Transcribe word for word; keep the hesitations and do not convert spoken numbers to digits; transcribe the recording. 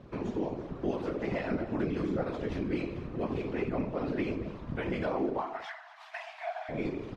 उसको बोल सकते हैं अकॉर्डिंगली उसका रजिस्ट्रेशन भी वहीं पे कंपल्सरी रहेगा, वो पार्टनरशिप नहीं कहलाएगी।